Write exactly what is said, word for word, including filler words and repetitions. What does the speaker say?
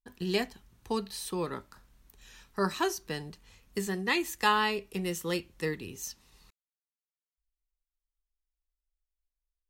lет под сорок. Her husband is a nice guy in his late thirties.